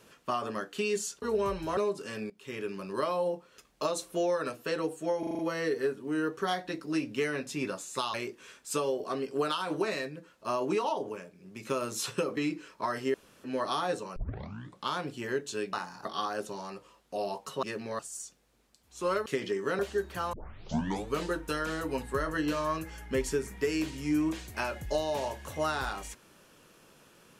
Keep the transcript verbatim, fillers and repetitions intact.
Father Marquise, everyone, Marnold and Caden Monroe. Us four in a fatal four-way, we're practically guaranteed a solid. So, I mean, when I win, uh, we all win because we are here to get more eyes on. I'm here to get our eyes on all class, get more. So, K J Renner, your count. November third, when Forever Young makes his debut at All Class.